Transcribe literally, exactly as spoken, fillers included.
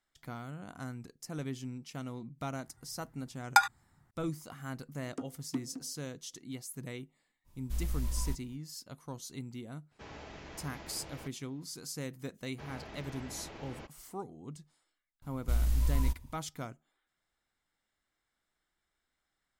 and television channel Bharat Satnachar both had their offices searched yesterday in different cities across India. Tax officials said that they had evidence of fraud. However, Dainik Bhaskar